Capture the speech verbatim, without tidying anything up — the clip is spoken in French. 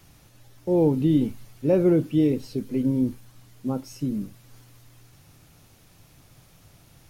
Oh! dis, lève le pied, se plaignit Maxime.